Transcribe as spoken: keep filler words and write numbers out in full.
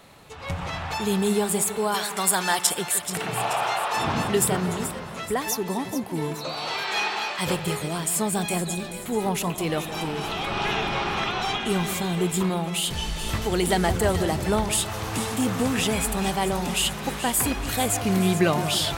Les meilleurs espoirs dans un match exquis. Le samedi, place au grand concours. Avec des rois sans interdit pour enchanter leur cour. Et enfin le dimanche, pour les amateurs de la planche, des beaux gestes en avalanche pour passer presque une nuit blanche.